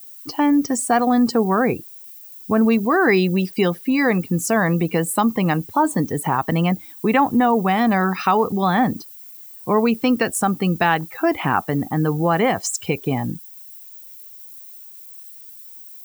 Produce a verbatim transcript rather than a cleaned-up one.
tend to settle into worry. When we worry, we feel fear and concern because something unpleasant is happening and we don't know when or how it will end. Or we think that something bad could happen and the what-ifs kick in.